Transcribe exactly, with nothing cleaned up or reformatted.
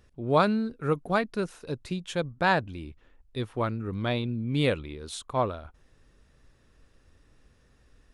One requiteth a teacher badly, if one remain merely a scholar.